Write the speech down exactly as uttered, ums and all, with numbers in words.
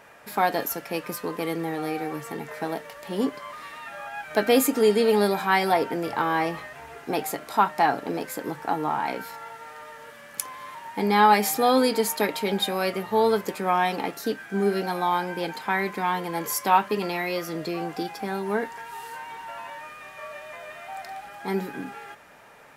So far that's okay because we'll get in there later with an acrylic paint. But basically leaving a little highlight in the eye makes it pop out and makes it look alive. And now I slowly just start to enjoy the whole of the drawing. I keep moving along the entire drawing and then stopping in areas and doing detail work. And